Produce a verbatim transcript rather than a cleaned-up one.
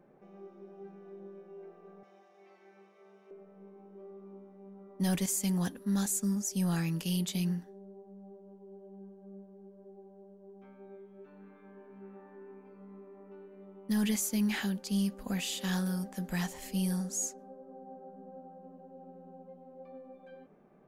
Noticing what muscles you are engaging. Noticing how deep or shallow the breath feels.